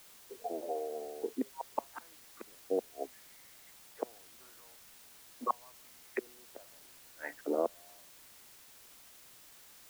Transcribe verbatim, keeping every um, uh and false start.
こう、いろんなタイプの、そう、いろいろ回ってみたらいいんじゃないかな。